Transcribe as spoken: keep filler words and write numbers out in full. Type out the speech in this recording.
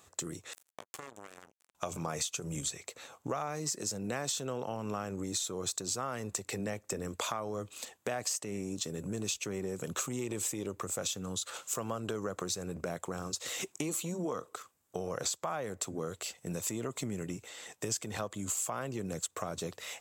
a program of Maestro Music. Rise is a national online resource designed to connect and empower backstage and administrative and creative theater professionals from underrepresented backgrounds. If you work or aspire to work in the theater community, this can help you find your next project